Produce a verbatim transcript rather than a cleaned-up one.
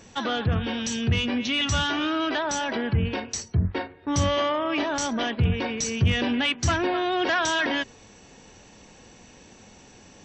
நெஞ்சில் வந்தாடுதே ஓயாமலே என்னை பந்தாடு